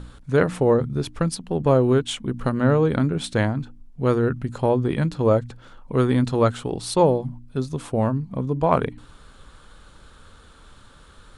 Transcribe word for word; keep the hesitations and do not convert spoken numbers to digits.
Therefore, this principle by which we primarily understand, whether it be called the intellect or the intellectual soul, is the form of the body.